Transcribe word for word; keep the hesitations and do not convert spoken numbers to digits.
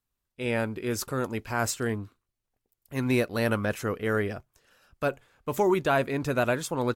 and is currently pastoring in the Atlanta metro area. But before we dive into that, I just want to let